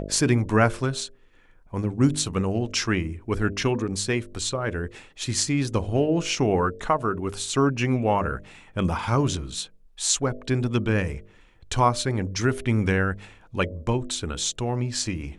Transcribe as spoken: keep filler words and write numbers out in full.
Sitting breathless on the roots of an old tree, with her children safe beside her, she sees the whole shore covered with surging water and the houses swept into the bay, tossing and drifting there like boats in a stormy sea.